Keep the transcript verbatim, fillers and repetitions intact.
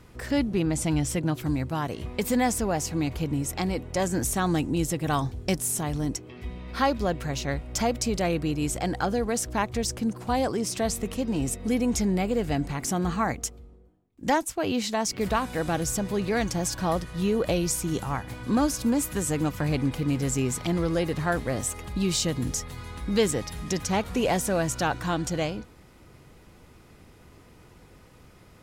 could be missing a signal from your body. It's an S O S from your kidneys, and it doesn't sound like music at all. It's silent. High blood pressure, type two diabetes, and other risk factors can quietly stress the kidneys, leading to negative impacts on the heart. That's why you should ask your doctor about a simple urine test called U A C R. Most miss the signal for hidden kidney disease and related heart risk. You shouldn't. Visit detect the S O S dot com today